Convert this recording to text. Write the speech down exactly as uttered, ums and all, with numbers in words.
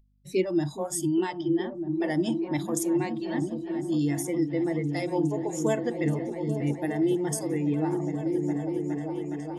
Prefiero mejor sin máquina, para mí mejor sin máquina y hacer el tema del taibo un poco fuerte, pero eh, para mí más sobrellevable, para mí, para mí, para mí, para mí.